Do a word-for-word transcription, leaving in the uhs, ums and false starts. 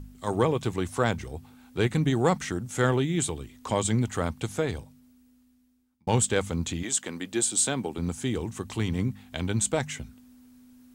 are relatively fragile, they can be ruptured fairly easily, causing the trap to fail. Most F and Ts can be disassembled in the field for cleaning and inspection.